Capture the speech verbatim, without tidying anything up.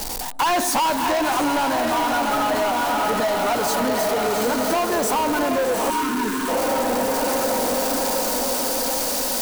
ऐसा दिन अल्लाह ने माना बनाया गल सुनी के सामने मेरे